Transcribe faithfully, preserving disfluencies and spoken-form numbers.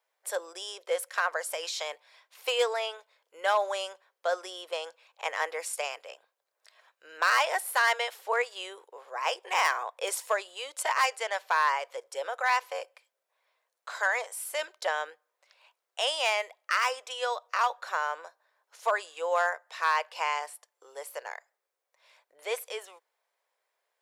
to leave this conversation feeling, knowing, believing, and understanding. My assignment for you right now is for you to identify the demographic, current symptom, and ideal outcome for your podcast listener. This is